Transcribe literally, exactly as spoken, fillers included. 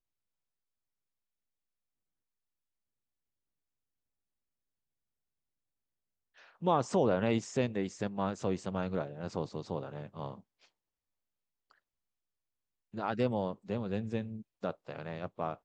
まあそうだよね。一千で一千万、そう一千万円ぐらいだよね。そうそうそうだね。うん。あ、でも、でも全然だったよね。やっぱ、